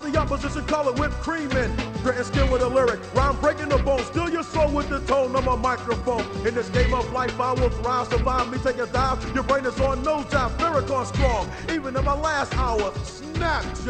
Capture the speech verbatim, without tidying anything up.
The opposition call it whipped cream in. Gritting skin with a lyric, rhyme breaking the bone. Steal your soul with the tone of a microphone. In this game of life, I will thrive, survive me, take a dive. Your brain is on no job, Farrakhan strong. Even in my last hour, snap.